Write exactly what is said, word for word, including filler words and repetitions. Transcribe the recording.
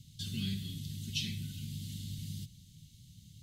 Subscribe for change.